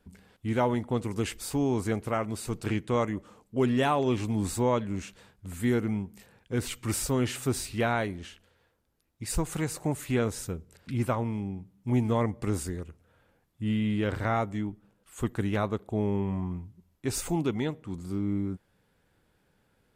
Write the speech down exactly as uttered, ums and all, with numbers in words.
Ir ao encontro das pessoas, entrar no seu território, olhá-las nos olhos, ver as expressões faciais. Isso oferece confiança e dá um, um enorme prazer. E a rádio foi criada com esse fundamento de